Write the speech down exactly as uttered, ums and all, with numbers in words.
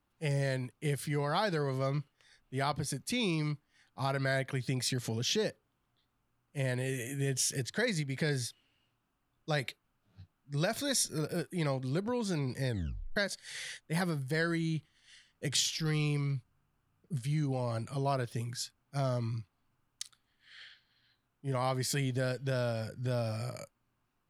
And if you're either of them, the opposite team automatically thinks you're full of shit. And it, it's it's crazy because, like, leftists, uh, you know, liberals and, and Democrats, they have a very extreme view on a lot of things. Um, you know, obviously the the the